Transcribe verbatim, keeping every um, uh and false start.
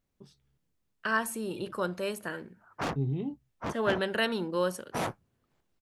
Ah, sí, y contestan. Ujú. Se vuelven remingosos.